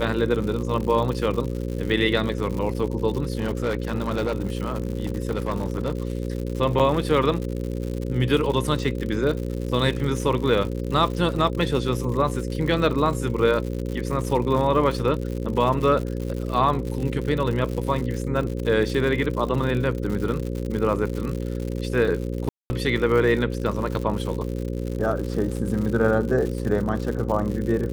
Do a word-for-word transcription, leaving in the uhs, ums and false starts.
Ben hallederim dedim. Sonra babamı çağırdım. E, veliye gelmek zorunda. Ortaokulda olduğum için, yoksa kendim hallederdim işimi. Bir lisede falan olsaydı. Sonra babamı çağırdım. Müdür odasına çekti bizi. Sonra hepimizi sorguluyor. Ne yaptın, ne yapmaya çalışıyorsunuz lan siz? Kim gönderdi lan sizi buraya? Gibisinden sorgulamalara başladı. Yani babam da ağam kulun köpeğin olayım yapma falan gibisinden e, şeylere girip adamın elini öptü müdürün. Müdür hazretlerinin. İşte bir şekilde böyle elini öptükten sonra kapanmış oldu. Ya şey, sizin müdür herhalde Süleyman Çakır falan gibi bir herif.